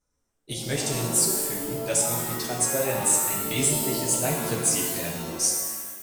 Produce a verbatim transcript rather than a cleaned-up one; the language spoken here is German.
Ich möchte hinzufügen, dass auch die Transparenz ein wesentliches Leitprinzip werden muss.